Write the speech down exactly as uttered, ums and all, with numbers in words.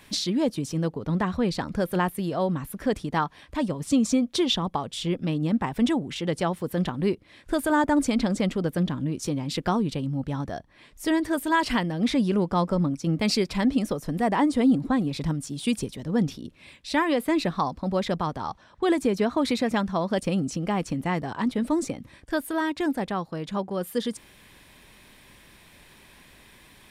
十月举行的股东大会上，特斯拉 C E O 马斯克提到，他有信心至少保持每年百分之五十的交付增长率。特斯拉当前呈现出的增长率显然是高于这一目标的。虽然特斯拉产能是一路高歌猛进，但是产品所存在的安全隐患也是他们急需解决的问题。十二月三十号，彭博社报道，为了解决后视摄像头和前引擎盖潜在的安全风险，特斯拉正在召回超过四十